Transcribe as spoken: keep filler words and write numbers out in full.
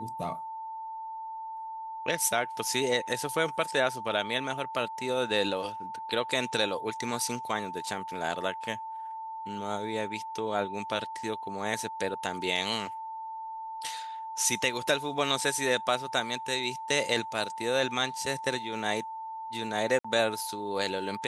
Gustavo. Exacto, sí, e- eso fue un partidazo. Para mí el mejor partido de los, creo que entre los últimos cinco años de Champions. La verdad que no había visto algún partido como ese, pero también, si te gusta el fútbol, no sé si de paso también te viste el partido del Manchester United, United versus el Olympique